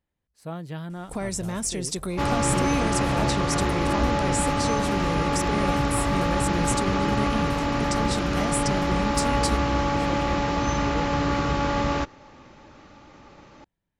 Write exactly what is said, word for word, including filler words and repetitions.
Requires a master's degree plus three years of bachelor's degree followed by six years related experience. Your resumes to Illumina Incorporated. Attention S T one two two.